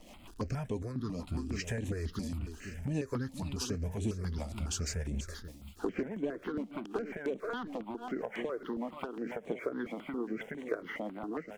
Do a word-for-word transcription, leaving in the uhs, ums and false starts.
A pápa gondolatban és tervei közül melyek a legfontosabbak az ön meglátása szerint? Hogyha mindenki beszédet átadott a sajtónak természetesen és a szülős titkárságának,